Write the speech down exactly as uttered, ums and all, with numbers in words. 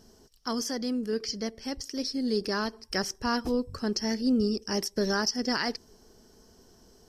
Außerdem wirkte der päpstliche Legat Gasparo Contarini als Berater der Alt